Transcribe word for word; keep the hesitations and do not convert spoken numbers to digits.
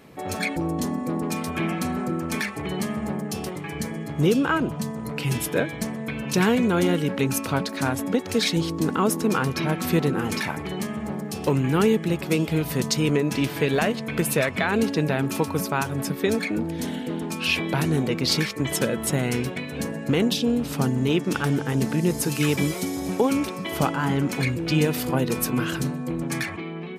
Nebenan, kennst du? Dein neuer Lieblingspodcast mit Geschichten aus dem Alltag für den Alltag. Um neue Blickwinkel für Themen, die vielleicht bisher gar nicht in deinem Fokus waren, zu finden, spannende Geschichten zu erzählen, Menschen von nebenan eine Bühne zu geben und vor allem um dir Freude zu machen.